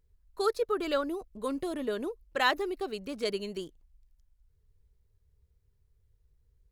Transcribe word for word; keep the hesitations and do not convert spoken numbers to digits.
కూచిపూడిలోను, గుంటూరులోను ప్రాథమిక విద్య జరిగింది.